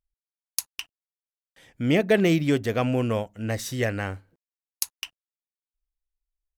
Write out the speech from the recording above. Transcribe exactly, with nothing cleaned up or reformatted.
Mĩanga nĩ irio njega mũno na ciana.